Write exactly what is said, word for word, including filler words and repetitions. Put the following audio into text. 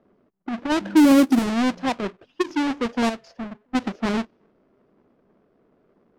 Before creating a new topic, please use the text on the Spotify